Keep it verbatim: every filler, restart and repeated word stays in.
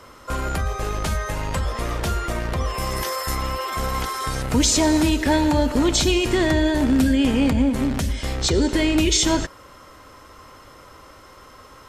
不想你看我哭泣的脸，就对你说。